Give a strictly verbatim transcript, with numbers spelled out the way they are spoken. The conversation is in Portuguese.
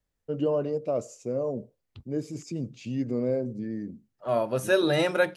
de uma orientação nesse sentido, né? De, Ó, você lembra